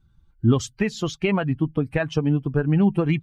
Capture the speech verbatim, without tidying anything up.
Lo stesso schema di tutto il calcio minuto per minuto,